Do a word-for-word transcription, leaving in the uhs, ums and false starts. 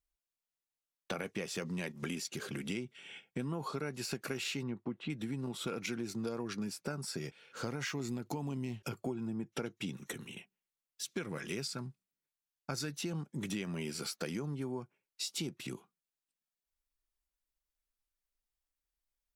Торопясь обнять близких людей, Энох ради сокращения пути двинулся от железнодорожной станции хорошо знакомыми окольными тропинками. Сперва лесом, а затем, где мы и застаем его, степью.